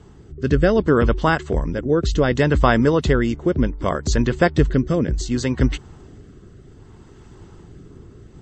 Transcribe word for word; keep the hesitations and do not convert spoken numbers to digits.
The developer of a platform that works to identify military equipment parts and defective components using computer